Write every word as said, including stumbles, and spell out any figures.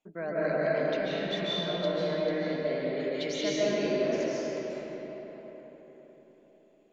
Brother, the International Monetary Committee, Giuseppe Ghigas.